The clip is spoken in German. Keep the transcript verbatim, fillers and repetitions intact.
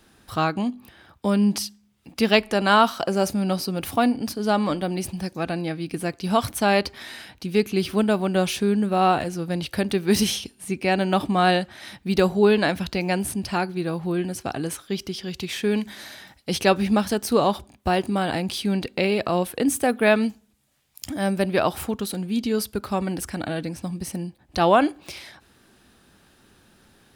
fragen. Und direkt danach saßen wir noch so mit Freunden zusammen und am nächsten Tag war dann ja, wie gesagt, die Hochzeit, die wirklich wunder wunderschön war. Also wenn ich könnte, würde ich sie gerne nochmal wiederholen, einfach den ganzen Tag wiederholen. Das war alles richtig, richtig schön. Ich glaube, ich mache dazu auch bald mal ein Q und A auf Instagram, äh, wenn wir auch Fotos und Videos bekommen. Das kann allerdings noch ein bisschen dauern.